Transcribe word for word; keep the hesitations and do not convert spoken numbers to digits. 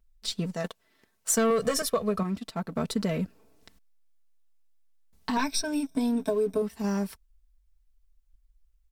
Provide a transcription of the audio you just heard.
achieve that. So this is what we're going to talk about today. I actually think that we both have